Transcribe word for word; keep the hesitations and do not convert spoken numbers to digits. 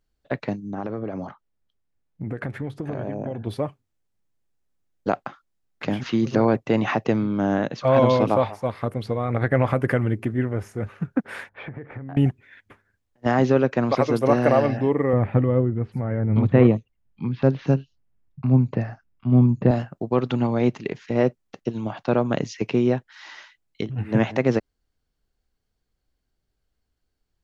كان على باب العمارة. ده كان في مصطفى غريب برضه آه صح؟ لا، كان مش في اللي هو ده. التاني حاتم، آه اسمه حاتم اه اه صح صلاح. صح، حاتم صلاح، انا فاكر انه حد كان من الكبير بس مش فاكر كان مين. انا عايز اقول لك كان حاتم المسلسل ده صلاح كان عامل دور حلو قوي، بسمع يعني انا اتفرجت. متيم، مسلسل ممتع ممتع، وبرضه نوعية الإفيهات المحترمة الذكية اللي محتاجة ذكاء.